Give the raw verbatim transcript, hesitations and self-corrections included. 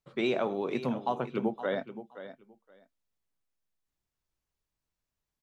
في ايه او ايه طموحاتك لبكره يعني؟